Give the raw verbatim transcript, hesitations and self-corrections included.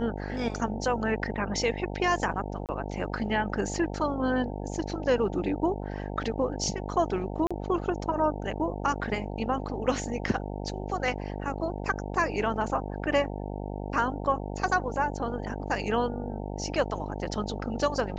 네. 감정을 그 당시에 회피하지 않았던 것 같아요. 그냥 그 슬픔은 슬픔대로 누리고 그리고 실컷 울고 훌훌 털어내고 아 그래 이만큼 울었으니까 충분해 하고 탁탁 일어나서 그래 다음 거 찾아보자. 저는 항상 이런 식이었던 것 같아요. 전 좀 긍정적인